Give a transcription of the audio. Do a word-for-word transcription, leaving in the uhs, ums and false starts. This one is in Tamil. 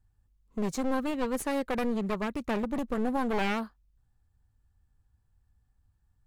நிஜமாவே விவசாய கடன் இந்த வாட்டி தள்ளுபடி பண்ணுவாங்களா?